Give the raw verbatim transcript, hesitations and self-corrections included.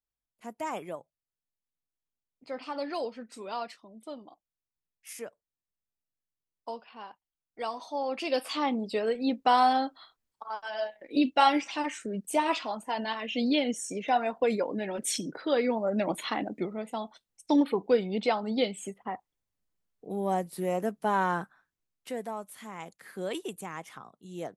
它带肉。就是它的肉是主要成分吗？是。OK， 然后这个菜你觉得一般，呃，一般它属于家常菜呢，还是宴席上面会有那种请客用的那种菜呢？比如说像松鼠桂鱼这样的宴席菜。我觉得吧，这道菜可以家常，也